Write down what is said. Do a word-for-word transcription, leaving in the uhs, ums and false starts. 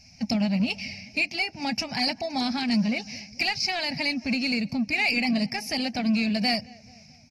தொடரணி Idlib மற்றும் Aleppo மாகாணங்களில் கிளர்ச்சியாளர்களின் பிடியில் இருக்கும் பிற இடங்களுக்கு செல்ல தொடங்கியுள்ளது.